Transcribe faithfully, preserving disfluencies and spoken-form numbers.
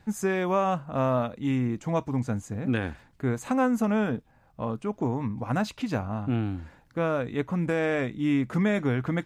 세와 아, 이 종합부동산세 네. 그 상한선을 어, 조금 완화시키자. 음. 그러니까 예컨대 이 금액을 금액